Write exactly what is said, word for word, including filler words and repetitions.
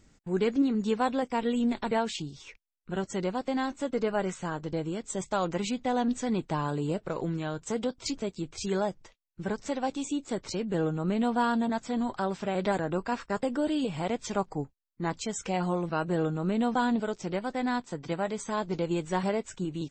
v hudebním divadle Karlín a dalších. V roce devatenáct set devadesát devět se stal držitelem ceny Thálie pro umělce do třiceti tří let. V roce dva tisíce tři byl nominován na cenu Alfréda Radoka v kategorii Herec roku. Na Českého lva byl nominován v roce devatenáct set devadesát devět za herecký výkon.